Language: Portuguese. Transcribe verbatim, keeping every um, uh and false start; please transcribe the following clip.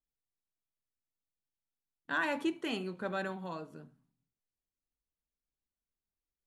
Ah, aqui tem o camarão rosa.